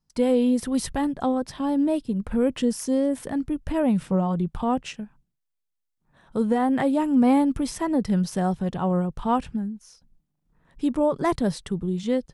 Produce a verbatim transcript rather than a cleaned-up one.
days we spent our time making purchases and preparing for our departure. Then a young man presented himself at our apartments. He brought letters to Brigitte.